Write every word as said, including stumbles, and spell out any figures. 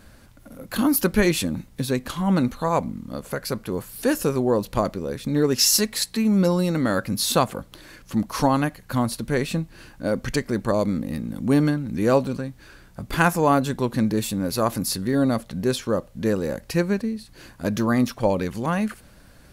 Constipation is a common problem. It affects up to a fifth of the world's population. Nearly sixty million Americans suffer from chronic constipation, uh, particularly a problem in women and the elderly, a pathological condition that is often severe enough to disrupt daily activities, a deranged quality of life,